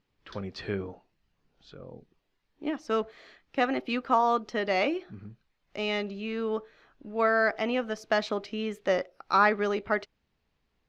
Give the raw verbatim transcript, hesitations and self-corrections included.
twenty-two. So. Yeah. So, Kevin, if you called today mm-hmm. and you were any of the specialties that I really part